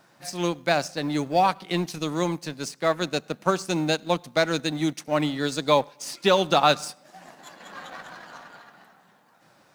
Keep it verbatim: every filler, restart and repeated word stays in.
absolute best, and you walk into the room to discover that the person that looked better than you twenty years ago still does.